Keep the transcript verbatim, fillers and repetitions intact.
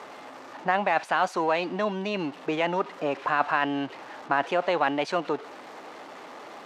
นางแบบสาวสวยนุ่มนิ่มปิยนุชเอกพาพันธ์มาเที่ยวไต้หวันในช่วงตรุษ